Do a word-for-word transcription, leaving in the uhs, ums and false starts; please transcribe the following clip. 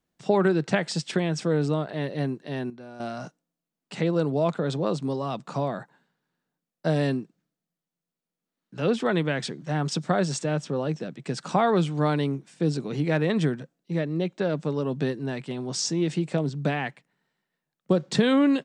Porter, the Texas transfer, as long, and and, and uh, Kalen Walker, as well as Mulab Carr. And those running backs are, I'm surprised the stats were like that because Carr was running physical. He got injured. He got nicked up a little bit in that game. We'll see if he comes back. But Tune